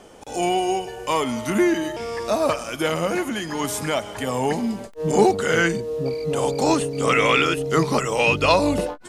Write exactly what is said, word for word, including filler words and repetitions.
Och aldrig. Ah, det här är väl inget att snacka om. Okej, okay. Då kostar alles en charadas.